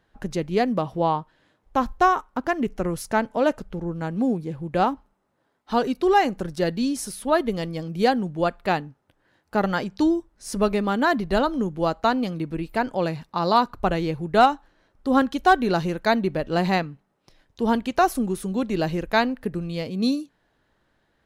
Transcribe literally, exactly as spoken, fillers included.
kejadian bahwa tahta akan diteruskan oleh keturunanmu, Yehuda. Hal itulah yang terjadi sesuai dengan yang dia nubuatkan. Karena itu, sebagaimana di dalam nubuatan yang diberikan oleh Allah kepada Yehuda, Tuhan kita dilahirkan di Betlehem. Tuhan kita sungguh-sungguh dilahirkan ke dunia ini